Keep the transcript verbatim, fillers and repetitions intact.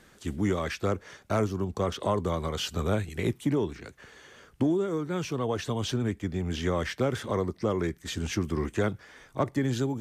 Ki bu yağışlar Erzurum-Kars-Ardahan arasında da yine etkili olacak. Doğuda öğleden sonra başlamasını beklediğimiz yağışlar aralıklarla etkisini sürdürürken Akdeniz'de bugün